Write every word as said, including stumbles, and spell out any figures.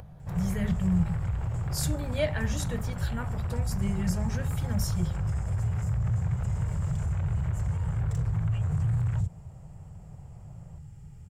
disais-je donc, soulignait à juste titre l'importance des enjeux financiers.